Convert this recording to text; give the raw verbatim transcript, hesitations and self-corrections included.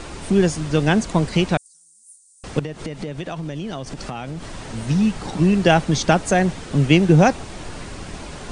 Gefühl, das ist so ein ganz konkreter und der, der, der wird auch in Berlin ausgetragen. Wie grün darf eine Stadt sein und wem gehört